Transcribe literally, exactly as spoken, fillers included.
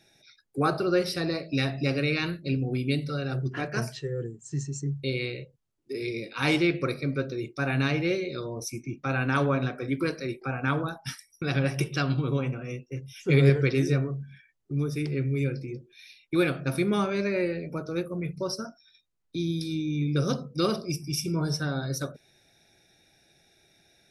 cuatro de ellas le, le- le agregan el movimiento de las Ah, está butacas. chévere. Sí, sí, sí. eh, de aire, por ejemplo, te disparan aire, o si te disparan agua en la película, te disparan agua. La verdad es que está muy bueno, eh, eh, es Súper una experiencia divertido. muy, muy- sí, es muy divertido. Y bueno, la fuimos a ver eh, en Puerto Rico con mi esposa y los dos, dos hicimos esa, esa